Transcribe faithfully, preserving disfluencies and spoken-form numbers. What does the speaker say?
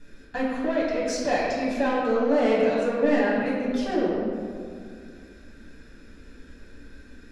I quite expect he found a leg of the ram in the kiln.